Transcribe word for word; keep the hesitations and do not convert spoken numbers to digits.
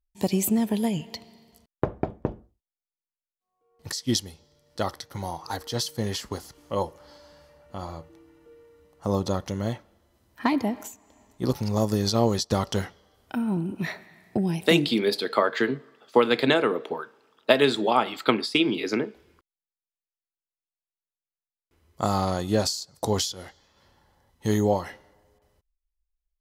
but he's never late. Excuse me, Doctor Kamal. I've just finished with... Oh, uh... hello, Doctor May. Hi, Dex. You're looking lovely as always, Doctor. Oh, why... Thank, thank you, Mister Cartran, for the Kaneda report. That is why you've come to see me, isn't it? Uh, yes, of course, sir. Here you are.